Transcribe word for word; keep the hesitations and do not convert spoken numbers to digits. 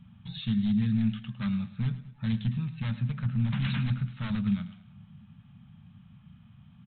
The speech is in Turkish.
Şey liderinin tutuklanması, hareketin siyasete katılması için yakıt sağladı mı?